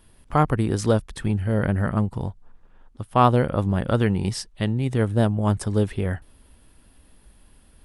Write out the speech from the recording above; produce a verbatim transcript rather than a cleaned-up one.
Property is left between her and her uncle, the father of my other niece, and neither of them want to live here.